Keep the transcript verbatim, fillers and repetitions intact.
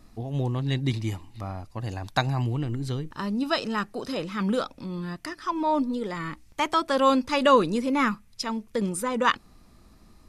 hormone nó lên đỉnh điểm và có thể làm tăng ham muốn ở nữ giới. À, như vậy là cụ thể hàm lượng các hormone như là testosterone thay đổi như thế nào trong từng giai đoạn?